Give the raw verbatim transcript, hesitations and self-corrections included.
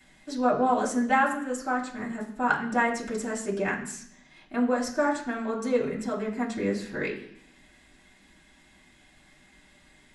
This is what Wallace and thousands of Scotchmen have fought and died to protest against, and what Scotchmen will do until their country is free.